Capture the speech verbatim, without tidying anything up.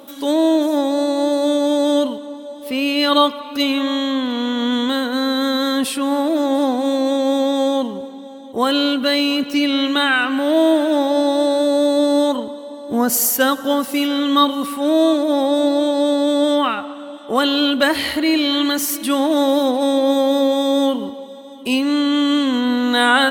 طور في رق منشور والبيت المعمور والسقف المرفوع والبحر المسجور إن